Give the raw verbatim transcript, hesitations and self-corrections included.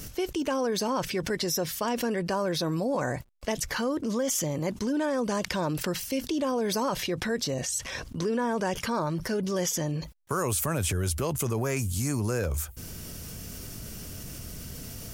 fifty dollars off your purchase of five hundred dollars or more. That's code LISTEN at Blue Nile dot com for fifty dollars off your purchase. Blue Nile dot com, code LISTEN. Burrow's furniture is built for the way you live.